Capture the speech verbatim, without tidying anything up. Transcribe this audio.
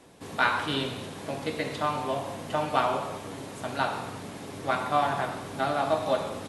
ปากครีมตรงที่เป็นช่องลบช่องเว้าสำหรับวางท่อนะครับแล้วเราก็กด